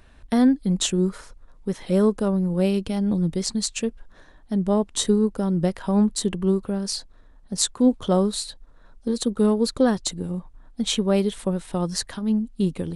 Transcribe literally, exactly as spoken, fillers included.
And, in truth, with Hale going away again on a business trip, and Bob too gone back home to the bluegrass, and school closed, the little girl was glad to go, and she waited for her father's coming eagerly.